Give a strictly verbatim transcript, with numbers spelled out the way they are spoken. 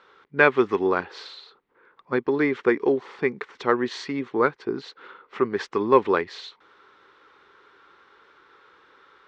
Nevertheless, I believe they all think that I receive letters from Mister Lovelace.